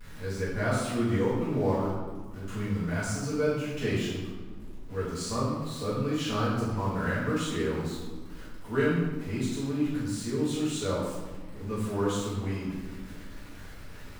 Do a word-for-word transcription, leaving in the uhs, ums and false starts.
As they passed through the open water between the masses of vegetation, where the sun suddenly shines upon their amber scales, Grim hastily conceals herself in the forest of weed.